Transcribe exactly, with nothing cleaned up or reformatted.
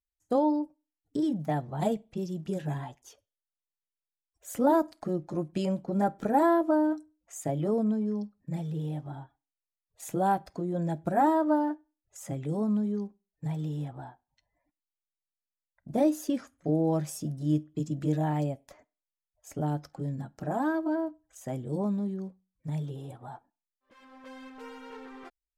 стол и давай перебирать. Сладкую крупинку направо, соленую налево. Сладкую направо, соленую налево. До сих пор сидит, перебирает. Сладкую направо, соленую налево.